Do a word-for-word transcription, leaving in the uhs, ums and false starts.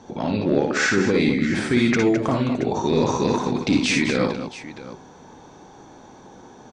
王国是位于非洲刚果河河口地区的